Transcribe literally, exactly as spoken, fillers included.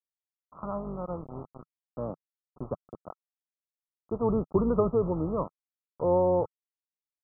하나님 나라에 네, 되지 않겠다. 그래서 우리 고린도 전서에 보면요, 어,